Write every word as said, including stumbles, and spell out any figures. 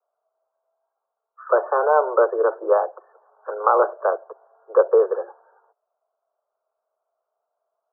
Façana amb esgrafiats, en mal estat, de pedra.